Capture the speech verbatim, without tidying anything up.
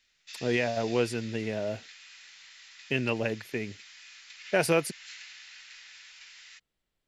Oh yeah, it was in the uh, in the leg thing. Yeah, so that's